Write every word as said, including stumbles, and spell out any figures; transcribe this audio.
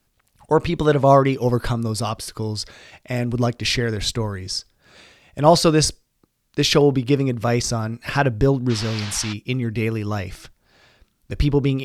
or people that have already overcome those obstacles and would like to share their stories. And also this, this show will be giving advice on how to build resiliency in your daily life. The people being